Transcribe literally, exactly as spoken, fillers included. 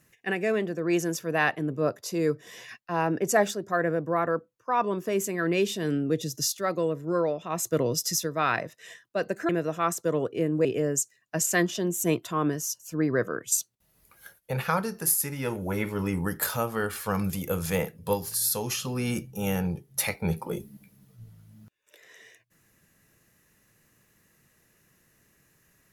And I go into the reasons for that in the book too. Um, it's actually part of a broader problem facing our nation, which is the struggle of rural hospitals to survive. But the current name of the hospital in Wake is Ascension Saint Thomas Three Rivers. And how did the city of Waverly recover from the event, both socially and technically?